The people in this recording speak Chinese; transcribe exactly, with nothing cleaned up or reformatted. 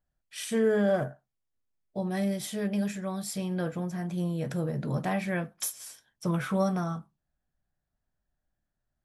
是我们是那个市中心的中餐厅也特别多，但是怎么说呢？